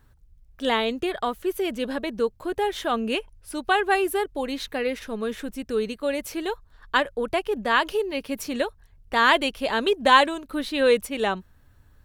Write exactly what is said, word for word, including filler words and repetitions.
ক্লায়েন্টের অফিসে যেভাবে দক্ষতার সঙ্গে সুপারভাইজার পরিষ্কারের সময়সূচী তৈরি করেছিল আর ওটাকে দাগহীন রেখেছিল, তা দেখে আমি দারুণ খুশি হয়েছিলাম।